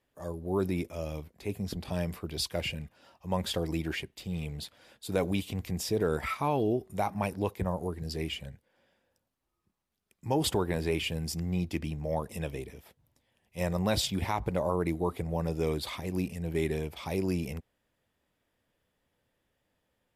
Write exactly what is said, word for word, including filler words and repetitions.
are worthy of taking some time for discussion amongst our leadership teams so that we can consider how that might look in our organization. Most organizations need to be more innovative. And unless you happen to already work in one of those highly innovative, highly in